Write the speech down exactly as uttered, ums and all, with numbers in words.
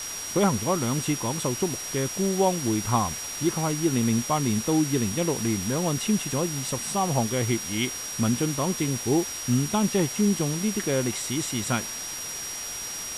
舉行咗兩次廣受矚目嘅孤汪會談，以及喺二零零八年到二零一六年兩岸簽署咗二十三項嘅協議。民進黨政府唔單止係尊重呢啲嘅歷史事實。